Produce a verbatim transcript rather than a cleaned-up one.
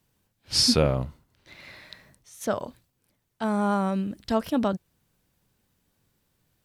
So. So, um, talking about